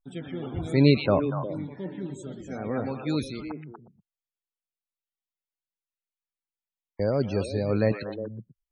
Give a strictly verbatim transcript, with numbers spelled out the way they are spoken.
Finito. Siamo chiusi. E oggi se ho letto